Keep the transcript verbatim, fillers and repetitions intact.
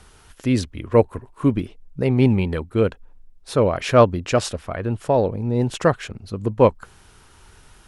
Thisbe, Rokurukubi, they mean me no good, so I shall be justified in following the instructions of the book.